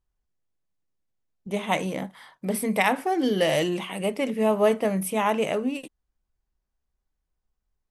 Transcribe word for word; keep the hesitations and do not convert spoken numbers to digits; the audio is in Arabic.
دي حقيقة. بس انت عارفة ال- الحاجات اللي فيها فيتامين سي عالي قوي،